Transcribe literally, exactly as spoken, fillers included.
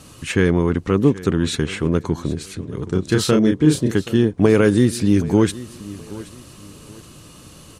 включаемого репродуктора, висящего на кухонной стене. Вот это те самые песни, какие мои родители, их гость